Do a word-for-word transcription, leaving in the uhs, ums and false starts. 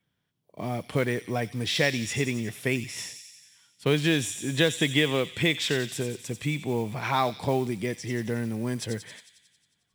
uh, put it, like machetes hitting your face. So it's just just to give a picture to, to people of how cold it gets here during the winter.